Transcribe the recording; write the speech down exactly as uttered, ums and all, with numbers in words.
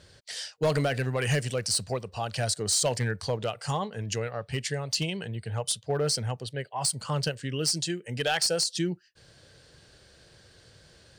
Welcome back, everybody. Hey, if you'd like to support the podcast, go to salty nerd club dot com and join our Patreon team, and you can help support us and help us make awesome content for you to listen to and get access to